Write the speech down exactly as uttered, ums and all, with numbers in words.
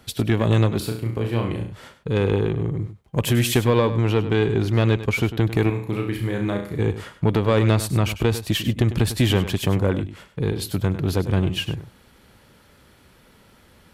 studiowania na wysokim poziomie. Oczywiście wolałbym, żeby zmiany poszły w tym kierunku, żebyśmy jednak budowali nas, nasz prestiż i tym prestiżem przyciągali studentów zagranicznych.